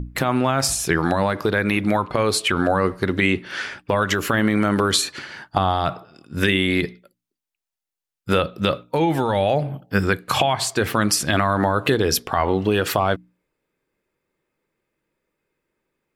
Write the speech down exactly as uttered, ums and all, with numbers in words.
come less. You're more likely to need more posts. You're more likely to be larger framing members. Uh, the the the overall the cost difference in our market is probably a five.